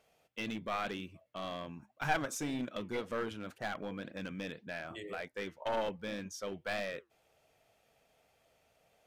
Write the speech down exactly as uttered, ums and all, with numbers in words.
anybody. Um, I haven't seen a good version of Catwoman in a minute now. Yeah. Like they've all been so bad.